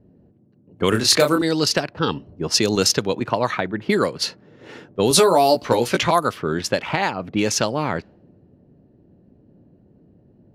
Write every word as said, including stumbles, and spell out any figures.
Go to discover mirrorless dot com. You'll see a list of what we call our hybrid heroes. Those are all pro photographers that have D S L Rs.